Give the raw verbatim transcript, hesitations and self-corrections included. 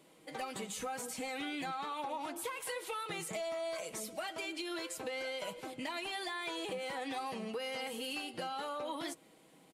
Don't you trust him? No. Texting from his ex, what did you expect? Now you're lying here knowing where he goes.